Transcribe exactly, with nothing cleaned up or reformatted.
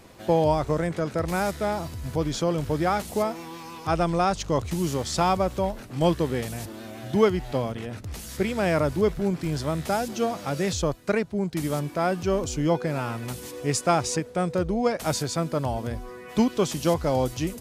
Un po' a corrente alternata, un po' di sole, un po' di acqua. Adam Lachko ha chiuso sabato molto bene, due vittorie. Prima era due punti in svantaggio, adesso ha tre punti di vantaggio su Jochen Han e sta settantadue a sessantanove. Tutto si gioca oggi